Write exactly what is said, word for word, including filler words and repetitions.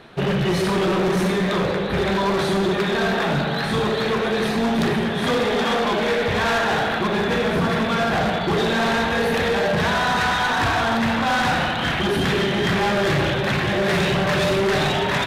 Perché solo lo sento che l'amore sono dell'altra, solo quello che ne scusi, solo il giorno che è cara, come te la fa chiamata, quella della dama, lo spirito grave, che è la paura.